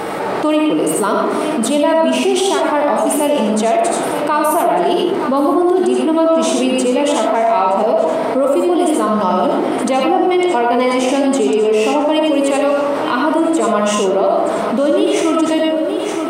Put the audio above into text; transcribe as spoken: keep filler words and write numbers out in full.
তরিকুল ইসলাম, জেলা বিশেষ শাখার অফিসার ইনচার্জ কাউসার আলী, বঙ্গবন্ধু ডিপ্লোমা কৃষিবিদ জেলা শাখার আহ্বায়ক রফিকুল ইসলাম নয়ন, ডেভেলপমেন্ট অর্গানাইজেশন জেডিওর সহকারী পরিচালক আহাদুজ্জামান সৌরভ, দৈনিক সূর্যোদয়